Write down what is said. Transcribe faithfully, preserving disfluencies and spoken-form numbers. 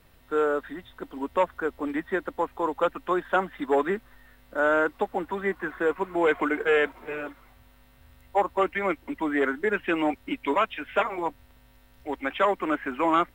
физическа подготовка, кондицията по-скоро, която той сам си води, то контузиите с футбол е, е, е спорт, който има контузии, разбира се, но и това, че само от началото на сезона, аз